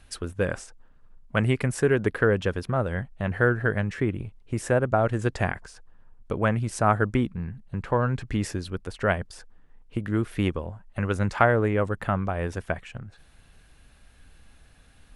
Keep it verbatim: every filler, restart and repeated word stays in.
was this. When he considered the courage of his mother, and heard her entreaty, he set about his attacks. But when he saw her beaten, and torn to pieces with the stripes, he grew feeble, and was entirely overcome by his affections.